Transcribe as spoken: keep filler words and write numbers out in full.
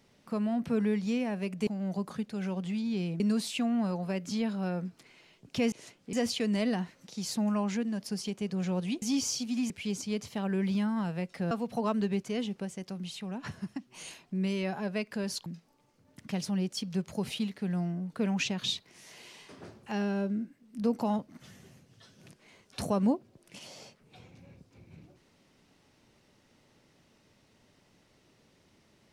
Comment on peut le lier avec des qu'on recrute aujourd'hui et des notions, on va dire, civilisationnelles qui sont l'enjeu de notre société d'aujourd'hui. Civiliser, puis essayer de faire le lien avec euh, vos programmes de B T S, j'ai pas cette ambition-là, mais avec euh, ce, quels sont les types de profils que l'on, que l'on cherche. Euh, donc en trois mots.